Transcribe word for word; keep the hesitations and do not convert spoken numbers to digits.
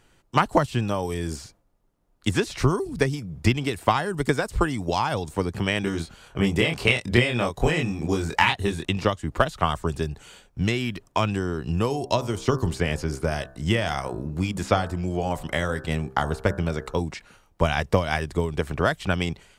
My question, though, is, is this true that he didn't get fired? Because that's pretty wild for the Commanders. I mean, Dan Can- Dan uh, Quinn was at his introductory press conference and made under no other circumstances that, yeah, we decided to move on from Eric, and I respect him as a coach, but I thought I had to go in a different direction. I mean,